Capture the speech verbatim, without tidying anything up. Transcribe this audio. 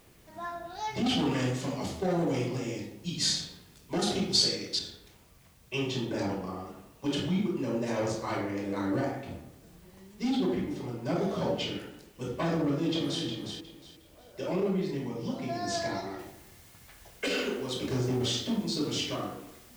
These were men from a faraway land east. Most people say it's ancient Babylon, which we would know now as Iran and Iraq. These were people from another culture with other religions. The only reason they were looking in the sky was because they were students of astronomy.